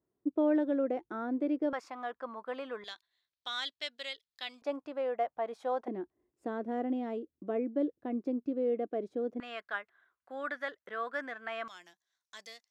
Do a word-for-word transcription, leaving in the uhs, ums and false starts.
പോളകളുടെ ആന്തരിക വശങ്ങൾക്ക് മുകളിലുള്ള പാൽപെബ്രൽ കൺജങ്ക്റ്റിവയുടെ പരിശോധന സാധാരണയായി ബൾബൽ കൺജങ്ക്റ്റിവയുടെ പരിശോധനയേക്കാൾ കൂടുതൽ രോഗനിർണയമാണ്. അത്